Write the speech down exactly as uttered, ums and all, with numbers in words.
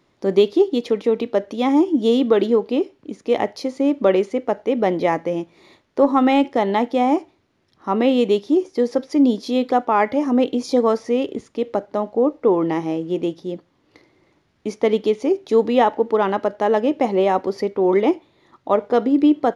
तो देखिए ये छोटी छोटी पत्तियां हैं, यही बड़ी होके इसके अच्छे से बड़े से पत्ते बन जाते हैं। तो हमें करना क्या है, हमें ये देखिए जो सबसे नीचे का पार्ट है, हमें इस जगह से इसके पत्तों को तोड़ना है। ये देखिए इस तरीके से जो भी आपको पुराना पत्ता लगे पहले आप उसे तोड़ लें। और कभी भी पत